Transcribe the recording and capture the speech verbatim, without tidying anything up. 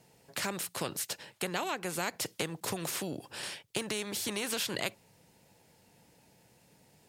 Kampfkunst, genauer gesagt im Kung Fu. In dem chinesischen Eck